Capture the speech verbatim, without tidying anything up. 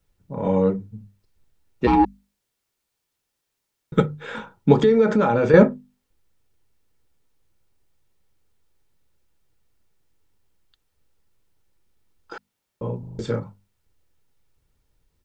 어, 예. 뭐 게임 같은 거 안 하세요? 어, 그죠.